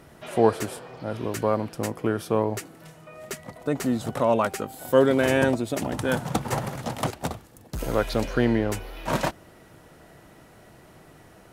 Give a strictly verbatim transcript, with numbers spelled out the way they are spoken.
Forces. Nice little bottom to them, clear sole. I think these were called like the Ferdinands or something like that. They're like some premium